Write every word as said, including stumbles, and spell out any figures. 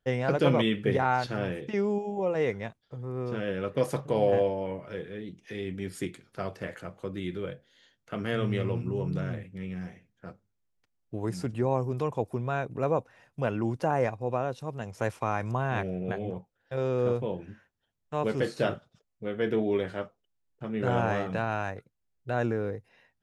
อย่างเงี้ยก็จะแล้วก็แบบมีเบสยานใช่ฟิวอะไรอย่างเงี้ยเออใช่แล้วก็สกอร์นี่ไงไอ้ไอ้ไอ้มิวสิกซาวด์แทร็กครับเขาดีด้วยทำให้อืเรามีอารมณ์ร่วมได้ม ง่ายๆครับโอ้ยอืมสุดยอดคุณต้นขอบคุณมากแล้วแบบเหมือนรู้ใจอ่ะเพราะว่าเราชอบหนังไซไฟมาโอ้กหนังแบบเออครับผมชอบไว้ไปจัดสุดไว้ไปดูเลยครับถ้ามีๆได้เวลาว่างได้ได้เลย